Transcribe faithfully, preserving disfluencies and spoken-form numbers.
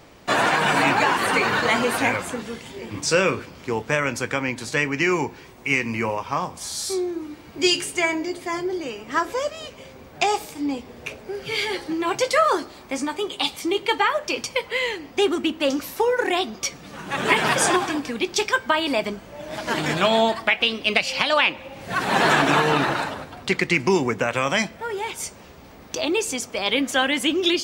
So, your parents are coming to stay with you in your house. Mm, the extended family. How very ethnic. Not at all. There's nothing ethnic about it. They will be paying full rent. Breakfast not included. Check out by eleven. No petting in the shallow end. Tickety-boo with that, are they? Oh, yes. Dennis's parents are as English